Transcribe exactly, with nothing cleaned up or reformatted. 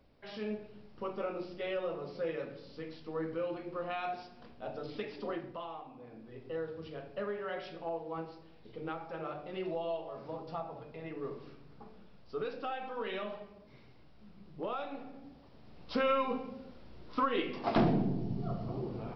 Put that on the scale of, let's say, a six-story building, perhaps. That's a six-story bomb, then. The air is pushing out every direction all at once. It can knock down any wall or blow the top of any roof. So this time for real. One, two, three.